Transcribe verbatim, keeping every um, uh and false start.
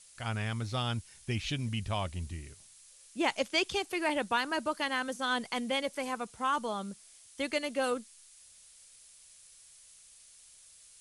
on Amazon, they shouldn't be talking to you. Yeah, if they can't figure out how to buy my book on Amazon, and then if they have a problem, they're going to go